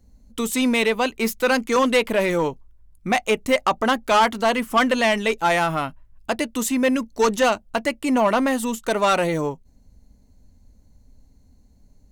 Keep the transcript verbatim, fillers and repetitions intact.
ਤੁਸੀਂ ਮੇਰੇ ਵੱਲ ਇਸ ਤਰ੍ਹਾਂ ਕਿਉਂ ਦੇਖ ਰਹੇ ਹੋ? ਮੈਂ ਇੱਥੇ ਆਪਣਾ ਕਾਰਟ ਦਾ ਰਿਫੰਡ ਲੈਣ ਲਈ ਆਇਆ ਹਾਂ ਅਤੇ ਤੁਸੀਂ ਮੈਨੂੰ ਕੋਝਾ ਅਤੇ ਘਿਣਾਉਣਾ ਮਹਿਸੂਸ ਕਰਵਾ ਰਹੇ ਹੋ।